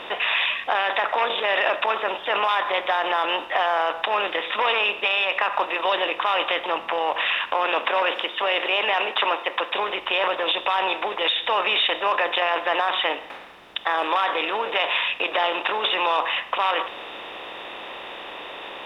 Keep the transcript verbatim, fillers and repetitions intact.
Također pozivam sve mlade da nam ponude svoje ideje kako bi voljeli kvalitetno po, ono, provesti svoje vrijeme, a mi ćemo se potruditi evo da u županiji bude što više događaja za naše a, mlade ljude i da im pružimo kvalitetno